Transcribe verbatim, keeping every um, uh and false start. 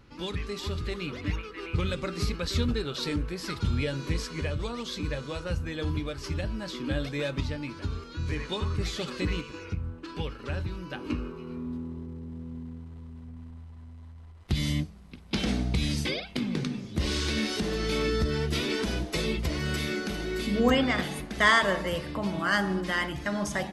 Deporte sostenible, con la participación de docentes, estudiantes, graduados y graduadas de la Universidad Nacional de Avellaneda. Deporte sostenible, por Radio UNDAV. Buenas tardes, ¿cómo andan? Estamos aquí